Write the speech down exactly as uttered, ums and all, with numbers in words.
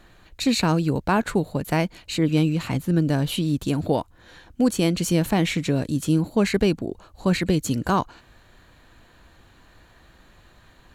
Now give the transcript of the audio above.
至少有八处火灾是源于孩子们的蓄意点火。目前这些犯事者已经或是被捕，或是被警告。